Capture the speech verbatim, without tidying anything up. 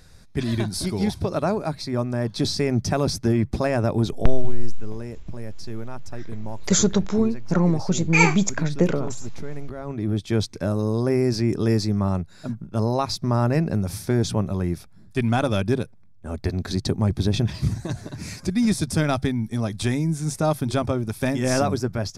Pity you didn't score. You, you just put that out actually on there, just saying, tell us the player that was always the late player too, and I typed in Mark. Ты что тупой? Рома хочет меня бить каждый раз. The training ground, he was just a lazy, lazy man. Um, the last man in and the first one to leave. Didn't matter though, did it? No, it didn't, because he took my position. Didn't he used to turn up in, in like jeans and stuff and jump over the fence? Yeah, that was the best.